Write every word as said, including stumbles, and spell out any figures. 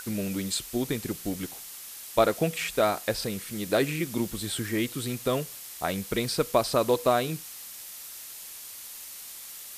mundo em disputa entre o público. Para conquistar essa infinidade de grupos e sujeitos, então, a imprensa passa a adotar a